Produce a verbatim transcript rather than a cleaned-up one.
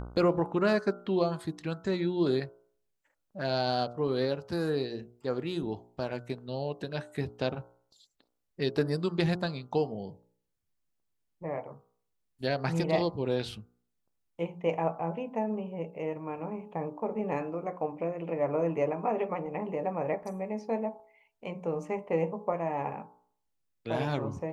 pero procura de que tu anfitrión te ayude a proveerte de, de abrigo para que no tengas que estar eh, teniendo un viaje tan incómodo. Claro. Ya, más que todo Mira, por eso. este, a- ahorita mis eh, hermanos están coordinando la compra del regalo del Día de la Madre. Mañana es el Día de la Madre acá en Venezuela. Entonces te dejo para, para Claro. entonces